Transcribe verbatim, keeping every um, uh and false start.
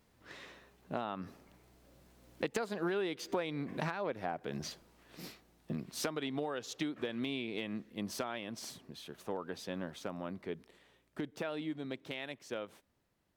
Um, it doesn't really explain how it happens. And somebody more astute than me in, in science, Mister Thorgerson or someone, could, could tell you the mechanics of